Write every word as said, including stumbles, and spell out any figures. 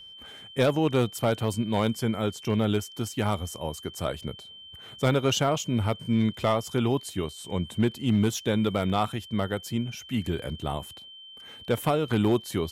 Er wurde zweitausendneunzehn als Journalist des Jahres ausgezeichnet. Seine Recherchen hatten Klaas Relotius und mit ihm Missstände beim Nachrichtenmagazin Spiegel entlarvt. Der Fall Relotius